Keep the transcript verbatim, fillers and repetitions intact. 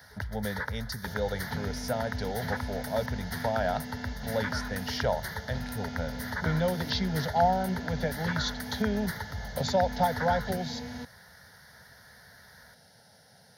The woman entered the building through a side door before opening fire. Police then shot and killed her. We know that she was armed with at least two assault-type rifles.